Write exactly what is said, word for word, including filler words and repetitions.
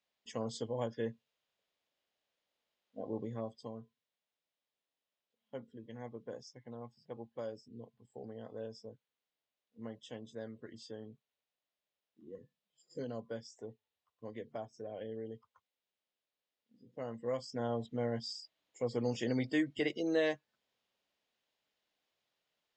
Trying to survive here. That will be half time. Hopefully we can have a better second half. There's a couple of players not performing out there, so we may change them pretty soon. Yeah, just doing our best to not get battered out here, really. There's a phone for us now as Meres tries to launch it in, and we do get it in there.